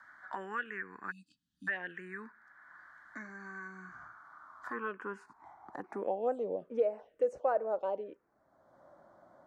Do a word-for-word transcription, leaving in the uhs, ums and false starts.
overleve og ikke være at leve? Mm. Føler du, at du overlever? Ja, det tror jeg, du har ret i.